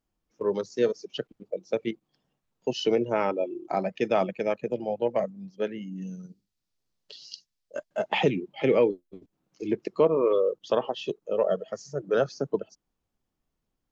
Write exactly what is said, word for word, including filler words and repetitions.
في الرومانسية بس بشكل فلسفي، خش منها على ال- على كده على كده على كده، الموضوع بقى بالنسبة لي آه، حلو حلو قوي. الابتكار آه، بصراحة شيء رائع، بيحسسك بنفسك وبيحسسك